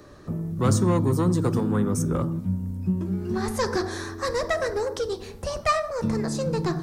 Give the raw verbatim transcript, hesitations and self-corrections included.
場所はご存知かと思いますが。まさかあなたがのんきにティータイムを楽しんでた